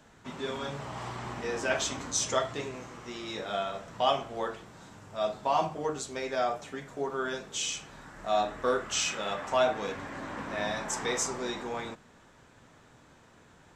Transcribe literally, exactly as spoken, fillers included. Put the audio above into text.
Be doing is actually constructing the uh, bottom board. Uh, the bottom board is made out of three quarter inch uh, birch uh, plywood, and it's basically going